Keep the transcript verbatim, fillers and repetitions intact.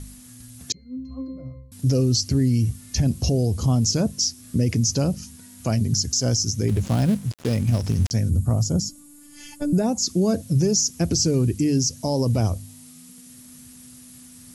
to talk about those three tentpole concepts: making stuff, finding success as they define it, staying healthy and sane in the process. And that's what this episode is all about.